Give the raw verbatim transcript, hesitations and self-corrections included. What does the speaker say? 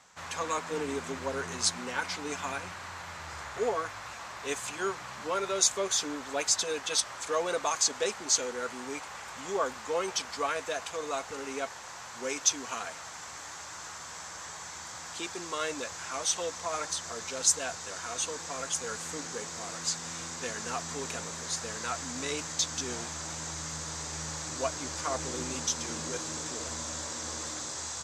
tug alkalinity of the water is naturally high, or if you're one of those folks who likes to just throw in a box of baking soda every week, you are going to drive that total alkalinity up way too high. Keep in mind that household products are just that. They're household products, they're food grade products. They're not pool chemicals. They're not made to do what you properly need to do with the pool.